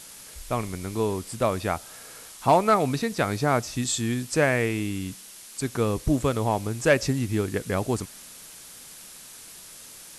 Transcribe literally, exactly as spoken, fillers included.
让你们能够知道一下。好，那我们先讲一下，其实在这个部分的话，我们在前几题有聊过什么？